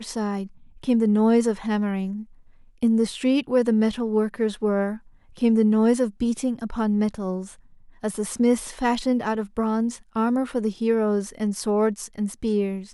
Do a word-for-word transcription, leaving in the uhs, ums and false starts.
side came the noise of hammering. In the street where the metal workers were came the noise of beating upon metals, as the smiths fashioned out of bronze armor for the heroes and swords and spears.